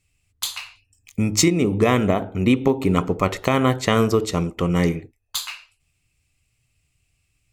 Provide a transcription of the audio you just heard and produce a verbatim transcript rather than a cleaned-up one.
Nchini Uganda ndipo kinapopatikana chanzo cha mto Nile.